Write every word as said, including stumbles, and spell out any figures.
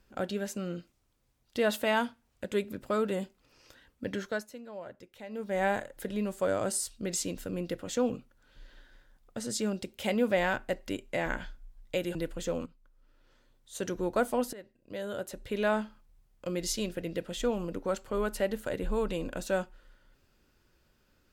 Og de var sådan, det er også fair, at du ikke vil prøve det. Men du skal også tænke over, at det kan jo være, for lige nu får jeg også medicin for min depression. Og så siger hun, det kan jo være, at det er A D H D-depression. Så du kunne godt fortsætte med at tage piller og medicin for din depression, men du kunne også prøve at tage det for A D H D'en, og så